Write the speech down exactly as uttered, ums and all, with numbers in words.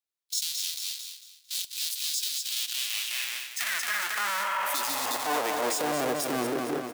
Avec vos sens,